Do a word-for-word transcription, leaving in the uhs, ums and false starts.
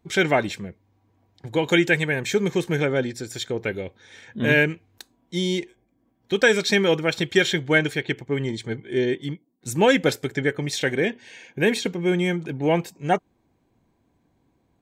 przerwaliśmy. W okolicach, nie wiem, siódmych, ósmych leveli, coś, coś koło tego. Mm. I tutaj zaczniemy od właśnie pierwszych błędów, jakie popełniliśmy. I z mojej perspektywy, jako mistrza gry, wydaje mi się, że popełniłem błąd na